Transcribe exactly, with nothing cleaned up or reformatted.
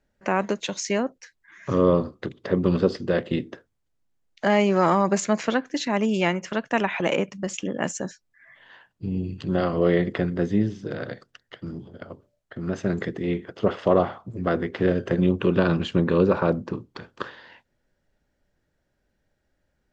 تعدد شخصيات. اه، انت بتحب المسلسل ده اكيد. ايوه اه، بس ما اتفرجتش عليه يعني، اتفرجت على حلقات بس للاسف. مم، لا هو يعني كان لذيذ. آه، كان كان مثلا كانت ايه هتروح فرح وبعد كده تاني يوم تقول لا انا مش متجوزة حد وبتاع.